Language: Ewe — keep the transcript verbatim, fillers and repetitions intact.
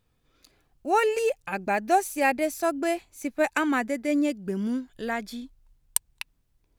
Wolí agbadɔ sia ɖe sɔgbe si ƒe amadede nye gbemu la dzi.